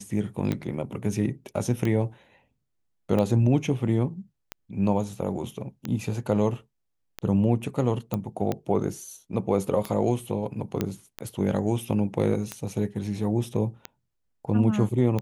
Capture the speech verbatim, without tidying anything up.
resistir con el clima, porque si hace frío, pero hace mucho frío, no vas a estar a gusto. Y si hace calor, pero mucho calor, tampoco puedes, no puedes trabajar a gusto, no puedes estudiar a gusto, no puedes hacer ejercicio a gusto. Con mucho Ujú. frío no